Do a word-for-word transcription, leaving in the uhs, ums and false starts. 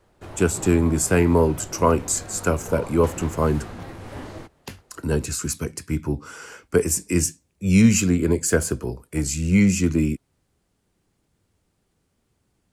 just doing the same old trite stuff that you often find, no disrespect to people, but is, is usually inaccessible, is usually